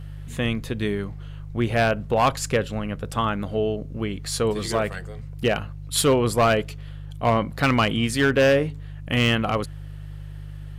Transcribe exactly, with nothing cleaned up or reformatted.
thing to do. We had block scheduling at the time the whole week, so it Did was you go like to Franklin? Yeah, so it was like um, kind of my easier day, and I was